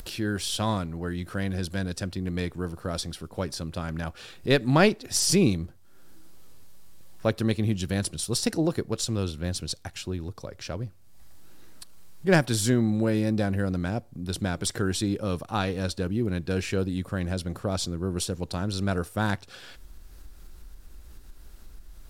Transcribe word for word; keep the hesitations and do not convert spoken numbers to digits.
Kherson, where Ukraine has been attempting to make river crossings for quite some time now. It might seem like they're making huge advancements. Let's take a look at what some of those advancements actually look like, shall we? I'm going to have to zoom way in down here on the map. This map is courtesy of I S W, and it does show that Ukraine has been crossing the river several times. As a matter of fact,